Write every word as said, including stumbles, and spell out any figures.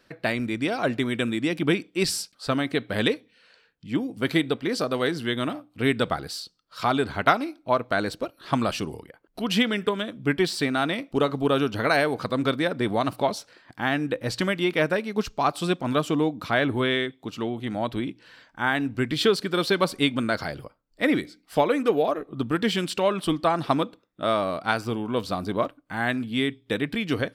Time दे दिया, ultimatum दे दिया कि भाई इस समय के पहले you vacate the place, otherwise we are gonna read the palace. Khalid हटा नहीं और पैलेस पर हमला शुरू हो गया। कुछ ही मिनटों में ब्रिटिश सेना ने पूरा का पूरा जो झगड़ा है वो खत्म कर दिया। They won of course, and estimate ये कहता है कि कुछ पाँच सौ से पंद्रह सौ लोग घायल हुए, कुछ लोगों की मौत हुई, एंड ब्रिटिशर्स की तरफ से बस एक बंदा घायल हुआ। Anyways, following the war, the British installed Sultan Hamad uh, as the ruler of Zanzibar, and ये टेरिटरी जो है